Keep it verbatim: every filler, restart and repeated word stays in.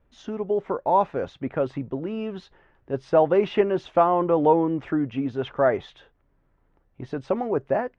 suitable for office because he believes that salvation is found alone through Jesus Christ. He said, someone with that